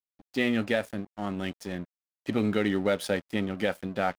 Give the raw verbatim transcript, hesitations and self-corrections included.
Daniel Geffen on LinkedIn. People can go to your website, daniel geffen dot